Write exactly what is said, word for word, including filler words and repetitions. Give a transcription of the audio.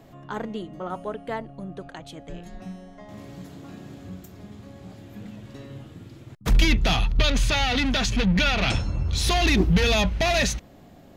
Ardi melaporkan untuk A C T. Kita bangsa lintas negara, solid bela Palestina.